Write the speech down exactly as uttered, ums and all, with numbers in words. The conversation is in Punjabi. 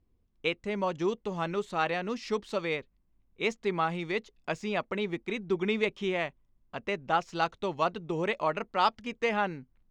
ਇੱਥੇ ਮੌਜੂਦ ਤੁਹਾਨੂੰ ਸਾਰਿਆਂ ਨੂੰ ਸ਼ੁਭ ਸਵੇਰ। ਇਸ ਤਿਮਾਹੀ ਵਿੱਚ ਅਸੀਂ ਆਪਣੀ ਵਿਕਰੀ ਦੁੱਗਣੀ ਵੇਖੀ ਹੈ ਅਤੇ ਦਸ ਲੱਖ ਤੋਂ ਵੱਧ ਦੂਹਰੇ ਆਰਡਰ ਪ੍ਰਾਪਤ ਕੀਤੇ ਹਨ।